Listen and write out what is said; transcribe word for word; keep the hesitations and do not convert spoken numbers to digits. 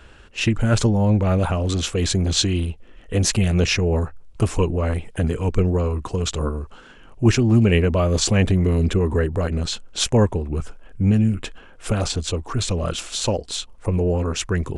She passed along by the houses facing the sea and scanned the shore, the footway, and the open road close to her, which, illuminated by the slanting moon to a great brightness, sparkled with minute facets of crystallized salts from the water sprinkled